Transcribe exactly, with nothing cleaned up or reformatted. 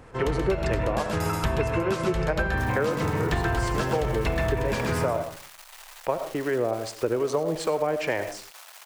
It was a good takeoff, as good as Lieutenant Paratrooper Smith Oldwood could make himself. But he realized that it was only so by chance.